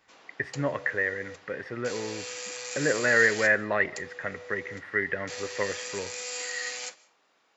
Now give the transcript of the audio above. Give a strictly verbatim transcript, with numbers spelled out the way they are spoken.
it's not a clearing, but it's a little a little area where light is kind of breaking through down to the forest floor.